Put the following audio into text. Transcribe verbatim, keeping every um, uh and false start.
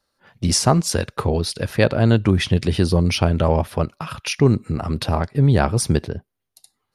Die Sunset Coast erfährt eine durchschnittliche Sonnenscheindauer von acht Stunden am Tag im Jahresmittel.